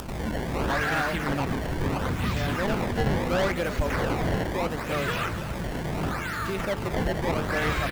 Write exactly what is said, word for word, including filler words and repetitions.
Yeah, no one very good at Pokemon. Keep up the Pokemon very